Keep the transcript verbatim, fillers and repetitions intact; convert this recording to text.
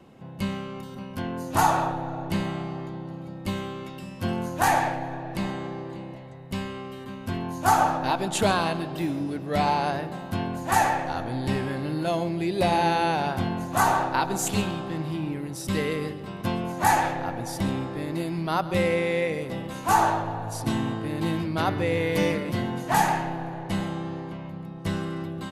I've been trying to do it right. I've been living a lonely life. I've been sleeping here instead. I've been sleeping in my bed. Sleeping in my bed.